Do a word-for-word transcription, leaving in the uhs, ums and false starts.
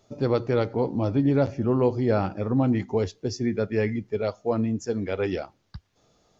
Esate baterako, Madrilera filologia erromaniko espezialitatea egitera joan nintzen garaia.